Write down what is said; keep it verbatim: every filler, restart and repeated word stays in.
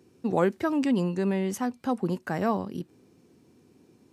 월 평균 임금을 살펴보니까요. 이